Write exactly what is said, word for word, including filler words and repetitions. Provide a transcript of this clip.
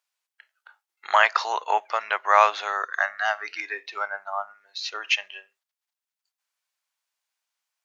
Michael opened a browser and navigated to an anonymous search engine.